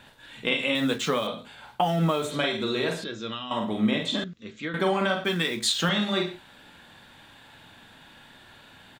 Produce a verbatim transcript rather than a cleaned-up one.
in the truck. Almost made the list as an honorable mention. If you're going up into extremely